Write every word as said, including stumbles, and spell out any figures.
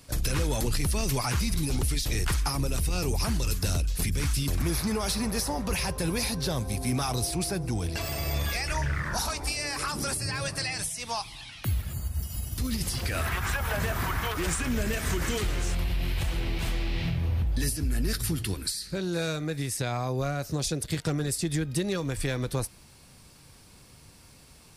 التنوع والخفاض وعديد من المفاجآت. أعمل أثار وعمر الدار في بيتي من اثنين وعشرين ديسمبر حتى الواحد جانفي في معرض سوسة الدولي. الو أخويتي حاضر استدعاوات العرس سيبو. بوليتيكا يلزمنا نقفل تونس لازمنا نقفل تونس المدي ساعة واثناش دقيقة من استديو الدنيا وما فيها متوسط